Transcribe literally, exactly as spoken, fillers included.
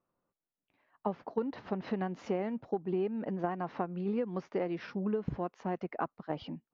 Aufgrund von finanziellen Problemen in seiner Familie musste er die Schule vorzeitig abbrechen.